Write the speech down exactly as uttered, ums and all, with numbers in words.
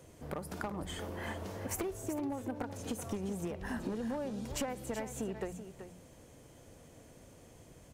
просто камыш. Встретить его можно практически везде, в любой части России. То есть